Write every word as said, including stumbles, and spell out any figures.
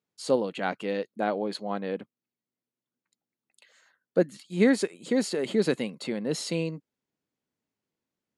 solo jacket that I always wanted. But here's here's here's the thing too. In this scene,